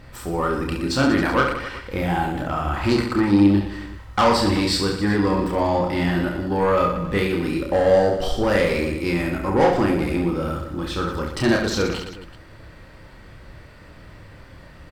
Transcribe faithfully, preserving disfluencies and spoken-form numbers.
for the Geek and Sundry Network, and uh, Hank Green, Allison Hayslip, Gary Lowenthal, and Laura Bailey all play in a role-playing game with a like, sort of like ten episode